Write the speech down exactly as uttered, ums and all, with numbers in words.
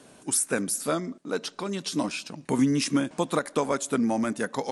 ustępstwem, lecz koniecznością. Powinniśmy potraktować ten moment jako